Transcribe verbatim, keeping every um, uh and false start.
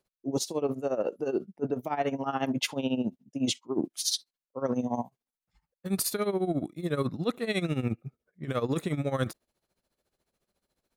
was sort of the, the, the dividing line between these groups early on. And so, you know, looking, you know, looking more into